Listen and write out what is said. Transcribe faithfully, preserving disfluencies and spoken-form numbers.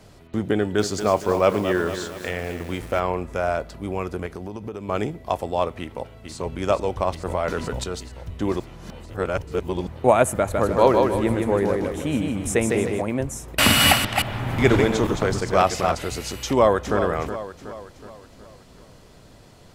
We've been in business now for eleven years, and we found that we wanted to make a little bit of money off a lot of people. So be that low-cost provider, but just do it a little. Well, that's the best part about it. The inventory that we keep, same-day appointments. You get a windshield replaced at Glass Masters. It's a two-hour turnaround.